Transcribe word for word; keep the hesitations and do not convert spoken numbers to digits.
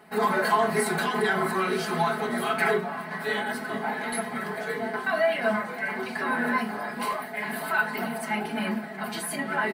Calm, just calm down before I release your wife on you, okay? Yeah, that's cool. Oh, there you are. You come with me. The fuck that you've taken in. I've just seen a bloke.